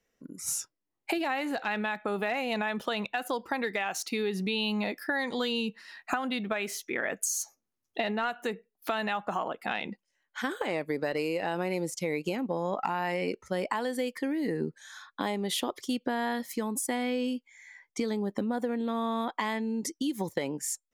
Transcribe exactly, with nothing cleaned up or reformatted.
Hey guys, I'm Mac Beauvais, and I'm playing Ethel Prendergast, who is being currently hounded by spirits, and not the fun alcoholic kind. Hi everybody, uh, my name is Terry Gamble. I play Alize Carew. I'm a shopkeeper, fiancé, dealing with the mother-in-law, and evil things.